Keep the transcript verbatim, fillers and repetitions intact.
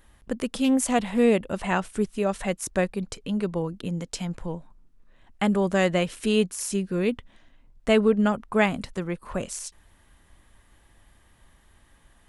But the kings had heard of how Frithiof had spoken to Ingeborg in the temple, and although they feared Sigurd, they would not grant the request.